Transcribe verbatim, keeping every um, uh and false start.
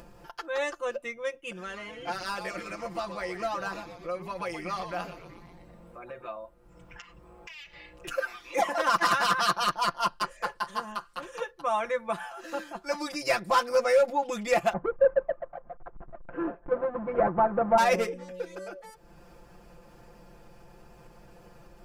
แม่คนจริงแม่กลิ่นมาเลยอ่าเดี๋ยวเรามาฟังใหม่อีกรอบนะเราฟังใหม่อีกรอบนะมาได้เปล่าเบาเนี่ยเบาแล้วมึงอยากฟังทำไมว่าพวกมึงเนี่ยแล้วมึงอยากฟังทำไม